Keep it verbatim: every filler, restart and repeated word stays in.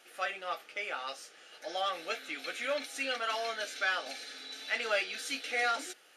fighting off Chaos along with you, but you don't see him at all in this battle. Anyway, you see Chaos